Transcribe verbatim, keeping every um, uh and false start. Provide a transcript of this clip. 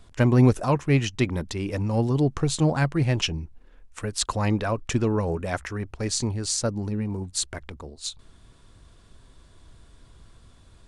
Trembling with outraged dignity and no little personal apprehension, Fritz climbed out to the road after replacing his suddenly removed spectacles.